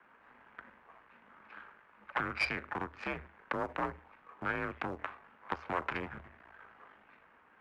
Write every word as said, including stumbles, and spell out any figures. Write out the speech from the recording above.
Включи, крути, топай на ютуб, посмотри.